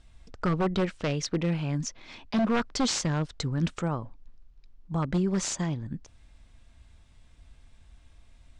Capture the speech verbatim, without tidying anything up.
It covered her face with her hands and rocked herself to and fro. Bobby was silent.